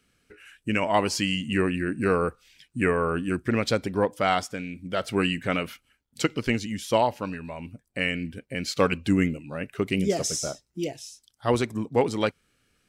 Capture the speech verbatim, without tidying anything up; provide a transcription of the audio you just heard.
you know, obviously you're, you're, you're, you're, you're pretty much had to grow up fast, and that's where you kind of took the things that you saw from your mom and, and started doing them, right? Cooking and yes. stuff like that. Yes. How was it? What was it like